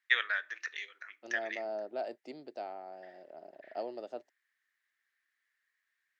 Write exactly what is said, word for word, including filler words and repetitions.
ايه ولا قدمت لايه ولا انا بتعمل ايه؟ ما لا التيم بتاع اول ما دخلت